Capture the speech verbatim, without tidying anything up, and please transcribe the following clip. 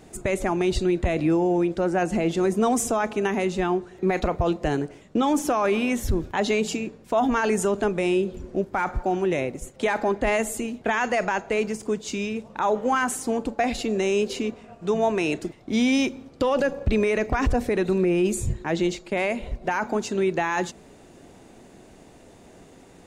especialmente no interior, em todas as regiões, não só aqui na região metropolitana. Não só isso, a gente formalizou também um Papo com Mulheres, que acontece para debater e discutir algum assunto pertinente do momento. E toda primeira quarta-feira do mês, a gente quer dar continuidade